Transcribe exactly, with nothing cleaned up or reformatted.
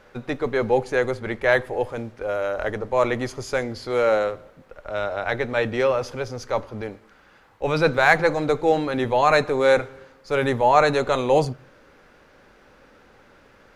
Tik op jou boksie, ek was by die kerk vanoggend, uh, ek het 'n paar liedjies gesing, so uh, ek het my deel as Christendom gedoen. Of is dit werklik om te kom en die waarheid te hoor, sodat die waarheid jou kan los